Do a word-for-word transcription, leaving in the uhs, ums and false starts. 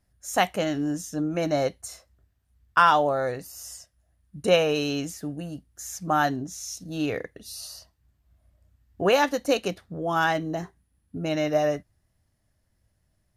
seconds, minutes, hours, days, weeks, months, years. We have to take it one minute at a time.